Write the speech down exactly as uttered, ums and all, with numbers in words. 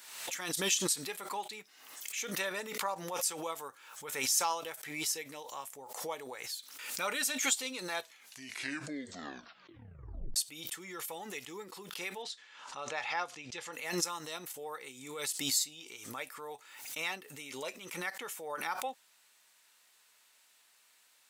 Transmission, some difficulty. Shouldn't have any problem whatsoever with a solid F P V signal uh, for quite a ways. Now it is interesting in that the cable U S B to your phone, they do include cables uh, that have the different ends on them for a U S B C, a micro, and the lightning connector for an Apple.